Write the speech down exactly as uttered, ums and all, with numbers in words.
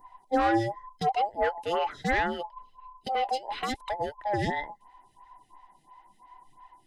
or you didn't work very hard, and you didn't have to work hard.